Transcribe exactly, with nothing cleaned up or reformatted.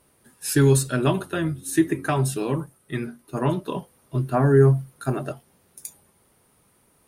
She was a longtime city councillor in Toronto, Ontario, Canada.